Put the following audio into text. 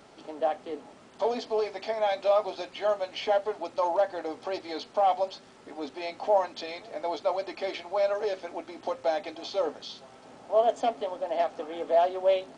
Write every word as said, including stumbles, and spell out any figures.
conducted. Police believe the canine dog was a German Shepherd with no record of previous problems. It was being quarantined, and there was no indication when or if it would be put back into service. Well, that's something we're going to have to reevaluate.